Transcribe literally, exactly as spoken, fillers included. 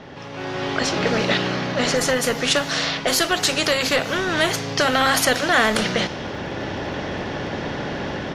Así que mira, ese es el cepillo. Es súper chiquito y dije, mmm, esto no va a hacer nada, ni